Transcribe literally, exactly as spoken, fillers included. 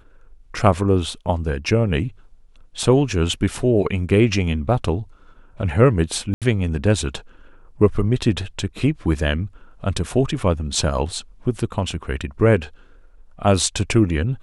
travellers on their journey, soldiers before engaging in battle, and hermits living in the desert were permitted to keep with them and to fortify themselves with the consecrated bread. As Tertullian